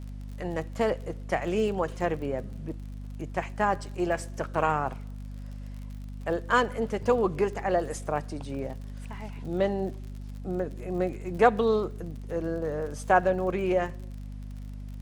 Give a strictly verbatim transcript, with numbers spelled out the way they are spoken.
أن التعليم والتربية تحتاج إلى استقرار. الآن أنت توك قلت على الاستراتيجية. صحيح. من قبل الأستاذة نورية